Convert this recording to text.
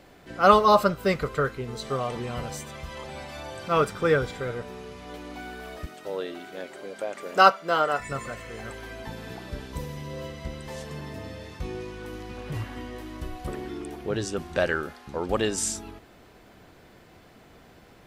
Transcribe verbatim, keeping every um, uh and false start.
I don't often think of Turkey in the Straw, to be honest. Oh, it's Cleo's treasure. Totally, yeah, Cleopatra. Not, no, not, not that Cleo. What is the better, or what is...